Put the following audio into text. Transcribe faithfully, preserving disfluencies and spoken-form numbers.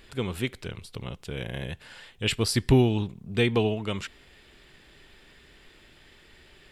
גם הוויקטם, זאת אומרת, יש פה סיפור די ברור גם